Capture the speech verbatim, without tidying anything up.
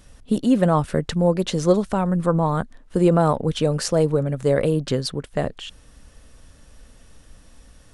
He even offered to mortgage his little farm in Vermont for the amount which young slave women of their ages would fetch.